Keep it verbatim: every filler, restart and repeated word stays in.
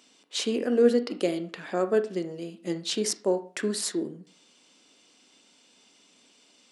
She alluded again to Herbert Linley, and she spoke too soon.